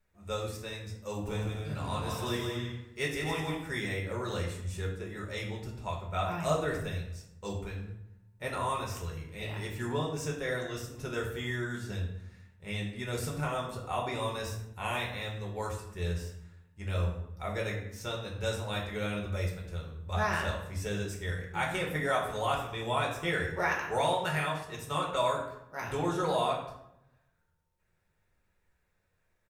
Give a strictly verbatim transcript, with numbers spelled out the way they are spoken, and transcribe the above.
those things open and honestly, it's going to create a relationship that you're able to talk about right. other things open and honestly. And yeah. if you're willing to sit there and listen to their fears and, and, you know, sometimes I'll be honest, I am the worst at this. You know, I've got a son that doesn't like to go down to the basement to him by right. himself. He says it's scary. I can't figure out for the life of me why it's scary. Right. We're all in the house. It's not dark. Right. Doors are locked.